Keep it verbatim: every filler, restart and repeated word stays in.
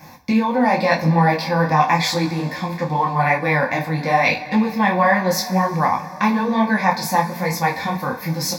The older I get, the more I care about actually being comfortable in what I wear every day. And with my wireless form bra, I no longer have to sacrifice my comfort for the